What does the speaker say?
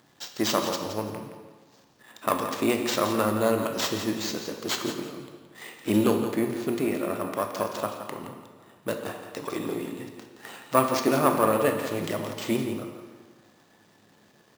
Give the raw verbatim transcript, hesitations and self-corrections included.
tillsammans med honom. Han var tveksam när han närmade sig huset efter skolan. I lobbyn funderade han på att ta trapporna. Men nej, det var ju löjligt. Varför skulle han vara rädd för en gammal kvinna?